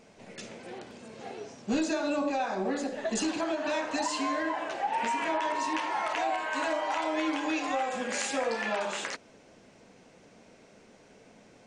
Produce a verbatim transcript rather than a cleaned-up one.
Who's that little guy? Where's it? Is he coming back this year? Is he coming back this year? You know, oh, we, we love him so much.